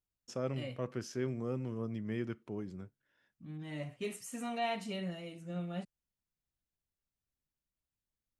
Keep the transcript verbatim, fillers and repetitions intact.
Lançaram É, para P C um ano, um ano e meio depois, né? hum, é, porque eles precisam ganhar dinheiro, né? Eles ganham mais.